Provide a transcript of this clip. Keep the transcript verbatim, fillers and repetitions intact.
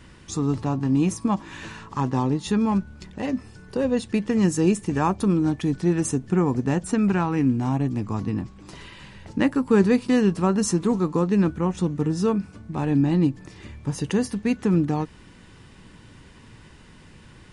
što do tada nismo, a da li ćemo? E, to je već pitanje za isti datum, znači trideset prvog decembra, ali naredne godine. Nekako je dve hiljade dvadeset druga godina prošla brzo, barem meni, pa se često pitam da li